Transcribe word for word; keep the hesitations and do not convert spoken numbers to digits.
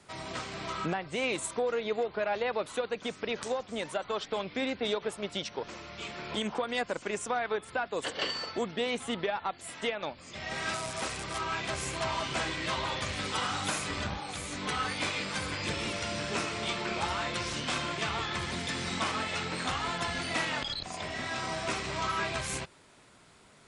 Надеюсь, скоро его королева все-таки прихлопнет за то, что он пилит ее косметичку. Имхометр присваивает статус «Убей себя об стену».